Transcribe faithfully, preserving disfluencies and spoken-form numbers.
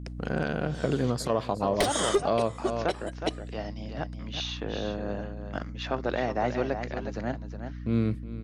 آه خلينا صراحة مع بعض. اتصرف اه اه اتصرف يعني، لا مش آه، مش هفضل قاعد. عايز اقول لك انا زمان زمان امم